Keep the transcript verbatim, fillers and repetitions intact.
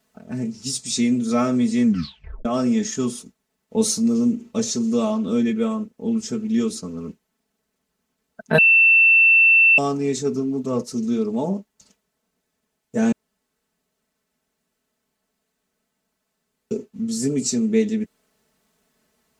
hiçbir şeyin düzelmeyeceğini an yaşıyorsun. O sınırın aşıldığı an, öyle bir an oluşabiliyor sanırım. O anı yaşadığımı da hatırlıyorum ama yani bizim için belli bir